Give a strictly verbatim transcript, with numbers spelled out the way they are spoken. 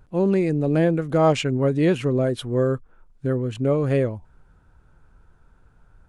Only in the land of Goshen, where the Israelites were, there was no hail.